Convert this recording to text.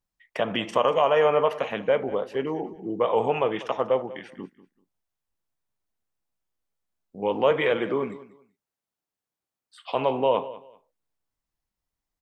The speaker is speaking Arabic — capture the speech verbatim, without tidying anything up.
كان بيتفرجوا عليا وانا بفتح الباب وبقفله، وبقوا هم بيفتحوا الباب وبيقفلوه. والله بيقلدوني. سبحان الله.